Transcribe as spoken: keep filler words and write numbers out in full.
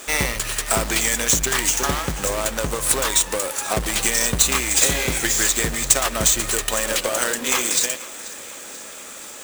I be in the streets, no I never flex, but I be getting cheese. Freak bitch gave me top, now she complaining about her knees.